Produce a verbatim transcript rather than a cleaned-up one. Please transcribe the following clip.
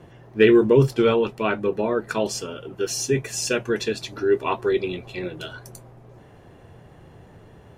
They were both developed by Babar Khalsa, the Sikh separatist group operating in Canada.